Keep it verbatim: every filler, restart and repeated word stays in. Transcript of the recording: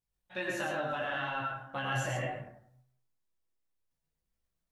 pensado para, para hacer?